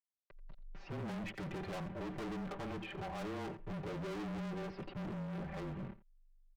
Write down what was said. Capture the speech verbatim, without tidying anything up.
Seaman studierte am Oberlin College, Ohio und der Yale University in New Haven.